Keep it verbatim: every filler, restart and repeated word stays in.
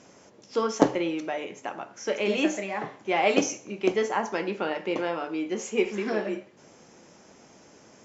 so Saturday we buy Starbucks. So at least ya at least you can just ask money from like periyamma mummy just save little bit